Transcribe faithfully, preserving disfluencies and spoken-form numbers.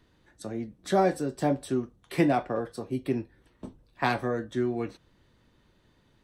So he tries to attempt to kidnap her so he can have her do what